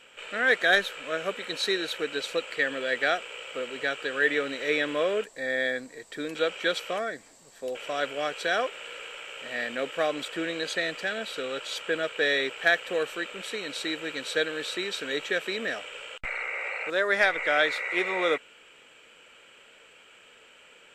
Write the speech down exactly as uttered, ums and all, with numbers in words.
Alright guys, well, I hope you can see this with this flip camera that I got, but we got the radio in the A M mode and it tunes up just fine. A full five watts out and no problems tuning this antenna, so let's spin up a Pactor frequency and see if we can send and receive some H F email. Well, there we have it guys. Even with a